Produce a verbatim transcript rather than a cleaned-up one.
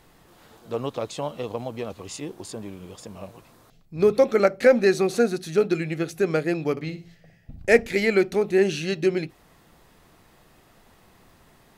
Donc notre action est vraiment bien appréciée au sein de l'université Marien-Ngouabi. Notons que la crème des anciens étudiants de l'université Marien-Ngouabi est créée le trente et un juillet deux mille quinze.